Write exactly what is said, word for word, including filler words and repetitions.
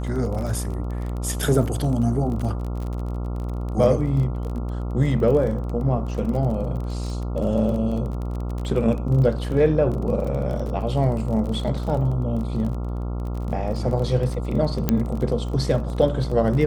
que voilà, c'est, c'est très important d'en avoir ou pas. Bah oui, oui, bah ouais, pour moi actuellement, euh, euh, c'est dans notre monde actuel là où euh, l'argent joue un rôle central hein, dans notre vie. Hein. Bah, savoir gérer ses finances, c'est une compétence aussi importante que savoir lire.